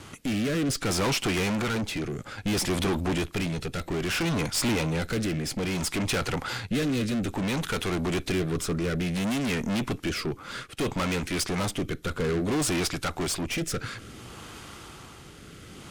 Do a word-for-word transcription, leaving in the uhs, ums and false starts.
И я им сказал, что я им гарантирую, если вдруг будет принято такое решение, слияние Академии с Мариинским театром, я ни один документ, который будет требоваться для объединения, не подпишу. В тот момент, если наступит такая угроза, если такое случится...